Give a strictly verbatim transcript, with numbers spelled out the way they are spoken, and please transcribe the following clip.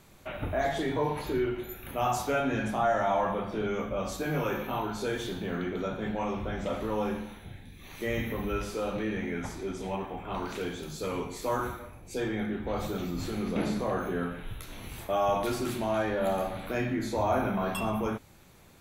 I actually hope to not spend the entire hour, but to uh, stimulate conversation here, because I think one of the things I've really gained from this uh, meeting is, is a wonderful conversation. So start saving up your questions as soon as I start here. Uh, this is my uh, thank you slide and my conflict